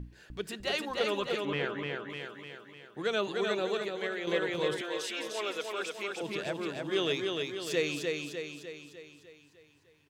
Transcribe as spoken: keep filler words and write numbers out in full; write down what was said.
But today, but today we're going to look at Mary. Mary. We're going to we're going to look at Mary a little closer. She's one of the first people to ever really say